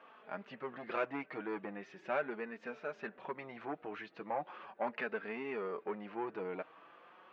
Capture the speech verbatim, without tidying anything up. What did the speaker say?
un petit peu plus gradé que le B N S S A. Le B N S S A, c'est le premier niveau pour justement encadrer euh, au niveau de la